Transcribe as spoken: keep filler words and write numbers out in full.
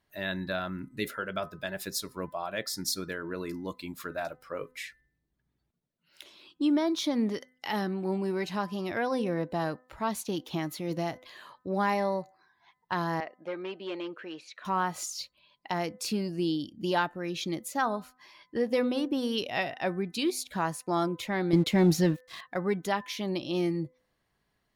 and um, they've heard about the benefits of robotics. And so they're really looking for that approach. You mentioned um, when we were talking earlier about prostate cancer that while uh, there may be an increased cost uh, to the the operation itself, that there may be a, a reduced cost long term in terms of a reduction in